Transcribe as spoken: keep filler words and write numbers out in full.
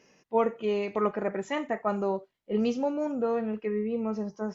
porque, por lo que representa, cuando el mismo mundo en el que vivimos, en estas